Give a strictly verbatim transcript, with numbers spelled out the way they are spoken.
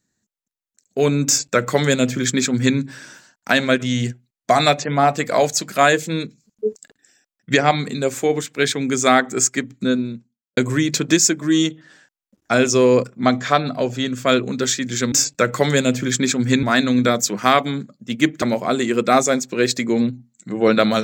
Und da kommen wir natürlich nicht umhin, einmal die Banner-Thematik aufzugreifen. Wir haben in der Vorbesprechung gesagt, es gibt einen Agree to Disagree. Also man kann auf jeden Fall unterschiedliche, da kommen wir natürlich nicht umhin, Meinungen dazu haben. Die gibt, haben auch alle ihre Daseinsberechtigung. Wir wollen da mal